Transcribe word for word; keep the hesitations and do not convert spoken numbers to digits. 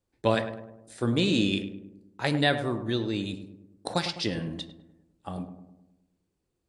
But for me, I never really questioned um,